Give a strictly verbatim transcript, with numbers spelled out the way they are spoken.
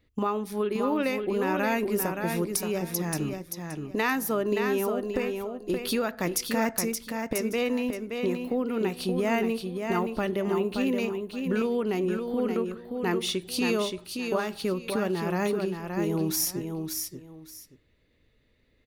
Mwamvuli ule una rangi za kuvutia tano, nazo ni nyeupe ikiwa katikati, pembeni nyekundu na kijani, na upande mwingine bluu na nyekundu, na mshikio wake ukiwa na rangi nyeusi.